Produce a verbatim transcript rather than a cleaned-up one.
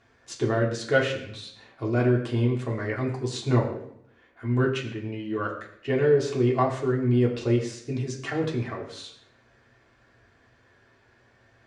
Of our discussions, a letter came from my Uncle Snow, a merchant in New York, generously offering me a place in his counting house.